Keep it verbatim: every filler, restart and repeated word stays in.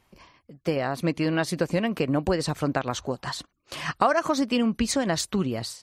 te has metido en una situación en que no puedes afrontar las cuotas. Ahora José tiene un piso en Asturias